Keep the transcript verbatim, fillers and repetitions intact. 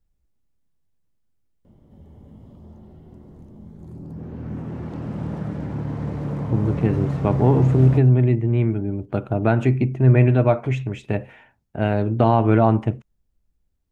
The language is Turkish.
Fındık ezmesi. Bak o fındık ezmeliği deneyeyim bir gün mutlaka. Ben çünkü gittiğimde menüde bakmıştım işte. Ee, daha böyle Antep